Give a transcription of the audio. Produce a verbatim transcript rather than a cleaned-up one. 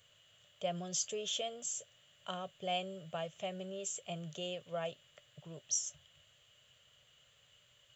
Demonstrations are planned by feminist and gay rights groups